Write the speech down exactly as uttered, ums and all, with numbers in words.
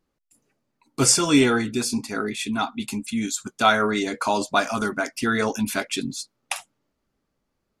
Bacillary dysentery should not be confused with diarrhea caused by other bacterial infections.